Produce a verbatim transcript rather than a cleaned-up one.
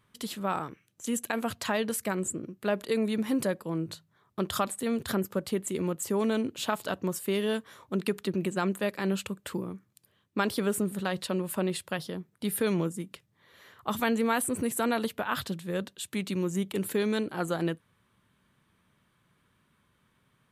richtig wahr. Sie ist einfach Teil des Ganzen, bleibt irgendwie im Hintergrund. Und trotzdem transportiert sie Emotionen, schafft Atmosphäre und gibt dem Gesamtwerk eine Struktur. Manche wissen vielleicht schon, wovon ich spreche. Die Filmmusik. Auch wenn sie meistens nicht sonderlich beachtet wird, spielt die Musik in Filmen also eine